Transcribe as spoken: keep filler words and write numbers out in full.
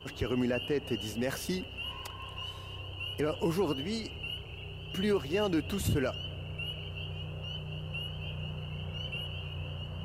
qui remuent la tête et disent merci. Et bien aujourd'hui, plus rien de tout cela.